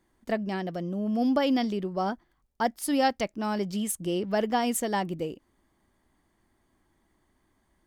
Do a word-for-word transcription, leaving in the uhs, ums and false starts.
ತಂತ್ರಜ್ಞಾನವನ್ನು ಮುಂಬೈನಲ್ಲಿರುವ ಅತ್ಸುಯ ಟೆಕ್ನಾಲಜೀಸ್ ಗೆ ವರ್ಗಾಯಿಸಲಾಗಿದೆ.